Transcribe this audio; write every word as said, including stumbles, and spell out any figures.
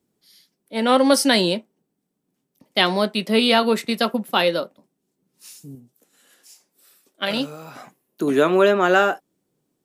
Enormous नाहीये. त्यामुळे तिथेही या गोष्टीचा खूप फायदा होतो. आणि तुझ्यामुळे मला